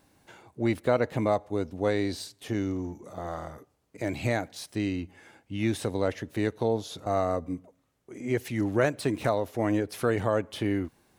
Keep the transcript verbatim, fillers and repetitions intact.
We've got to come up with ways to uh, enhance the use of electric vehicles. Um, if you rent in California, it's very hard to